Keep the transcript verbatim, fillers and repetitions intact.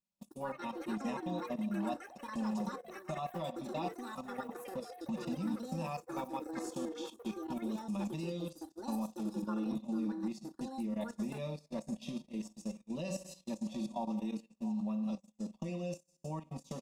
For example, I don't know what. So after I do that, I'm going to click continue. Now I want to search for my videos. I want those to be only recent fifty or X videos. You guys can choose a specific list. You guys can choose all the videos in one of your playlists, or you can search